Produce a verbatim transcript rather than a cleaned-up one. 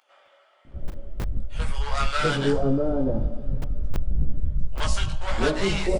حفظ أمانة وصدق حديث